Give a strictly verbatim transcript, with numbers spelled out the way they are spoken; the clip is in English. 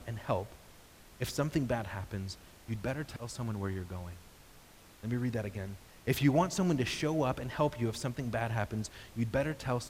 and help. If something bad happens, you'd better tell someone where you're going. Let me read that again. If you want someone to show up and help you if something bad happens, you'd better tell